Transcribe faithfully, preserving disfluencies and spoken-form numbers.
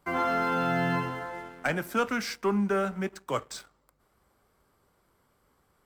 Eine Viertelstunde mit Gott.